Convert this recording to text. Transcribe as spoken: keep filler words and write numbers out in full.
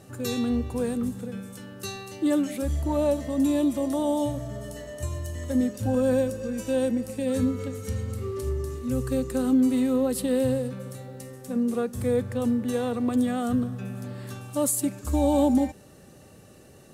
que me encuentre ni el recuerdo ni el dolor de mi pueblo y de mi gente. Lo que cambió ayer tendrá que cambiar mañana, así como